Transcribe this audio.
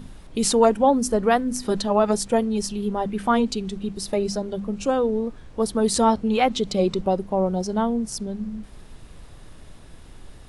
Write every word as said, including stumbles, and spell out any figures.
He saw at once that Ransford, however strenuously he might be fighting to keep his face under control, was most certainly agitated by the coroner's announcement.